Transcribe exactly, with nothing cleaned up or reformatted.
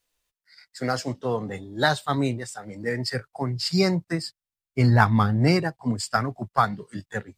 Es un asunto donde las familias también deben ser conscientes en la manera como están ocupando el territorio